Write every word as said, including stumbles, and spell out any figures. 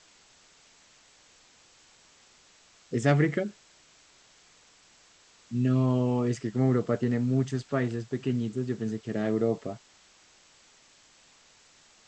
¿Es África? No, es que como Europa tiene muchos países pequeñitos, yo pensé que era Europa.